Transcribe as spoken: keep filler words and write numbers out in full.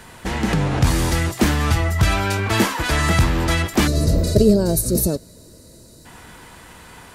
Prihláste sa.